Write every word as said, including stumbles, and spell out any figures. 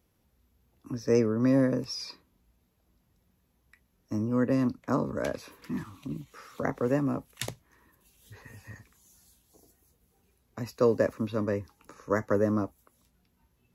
Jose Ramirez. And Yordan Alvarez. Yeah, let me prepper them up. Who says that? I stole that from somebody. Prepper them up.